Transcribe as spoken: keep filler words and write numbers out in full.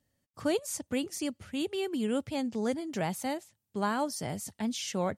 Quince brings you premium European linen dresses, blouses, and short